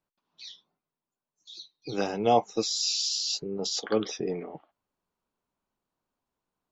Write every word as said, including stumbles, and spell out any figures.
Dehneɣ tasnasɣalt-inu.